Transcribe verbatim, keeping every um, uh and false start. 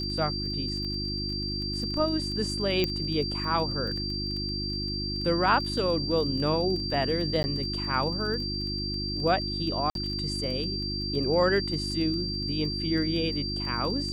Socrates, suppose the slave to be a cowherd. The rhapsode will know better than the cowherd what he ought to say in order to soothe the infuriated cows?